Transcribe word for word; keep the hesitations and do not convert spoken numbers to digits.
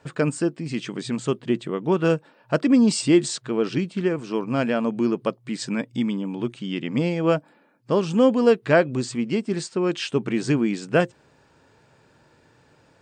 в конце тысяча восемьсот третьего года от имени сельского жителя, в журнале оно было подписано именем Луки Еремеева, должно было как бы свидетельствовать, что призывы издать